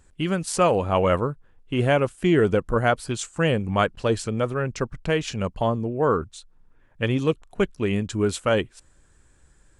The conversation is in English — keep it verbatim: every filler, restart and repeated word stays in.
Even so, however, he had a fear that perhaps his friend might place another interpretation upon the words, and he looked quickly into his face.